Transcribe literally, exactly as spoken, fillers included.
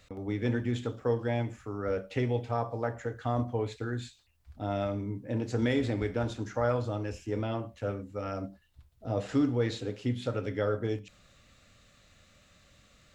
We've introduced a program for uh, tabletop electric composters. Um, and it's amazing. We've done some trials on this, the amount of um, uh, food waste that it keeps out of the garbage.